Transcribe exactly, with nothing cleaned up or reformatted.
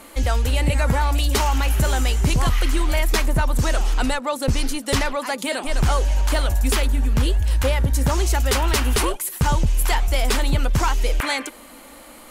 And don't leave a nigga around me, how I might still him. Ain't pick up for you last night cause I was with him. I met Rose and Benji's, the Neros, I get him. Oh, kill him, you say you unique? Bad bitches only shop at online boutiques. Ho, stop that, honey, I'm the prophet. Plan to